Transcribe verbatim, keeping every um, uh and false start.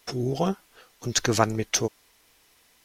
Pore und gewann mit Tor